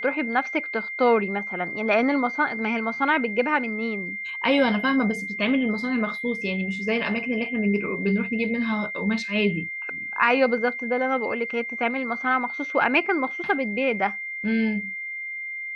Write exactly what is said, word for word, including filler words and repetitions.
تروحي بنفسك تختاري مثلا يعني، لان المصانع، ما هي المصانع بتجيبها منين؟ ايوه انا فاهمه، بس بتتعمل المصانع مخصوص يعني، مش زي الاماكن اللي احنا بنجر- بنروح نجيب منها قماش عادي. ايوه بالظبط، ده اللي انا بقولك، هي بتتعمل مصانع مخصوص واماكن مخصوصه بتبيع ده. امم